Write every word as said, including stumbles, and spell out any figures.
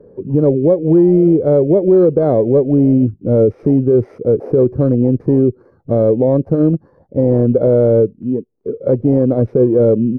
you know, what we uh, what we're about, what we uh, see this uh, show turning into uh, long term, and uh, again, I say um,